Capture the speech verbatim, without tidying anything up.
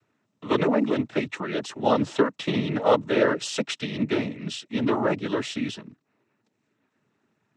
New England Patriots won thirteen of their sixteen games in the regular season.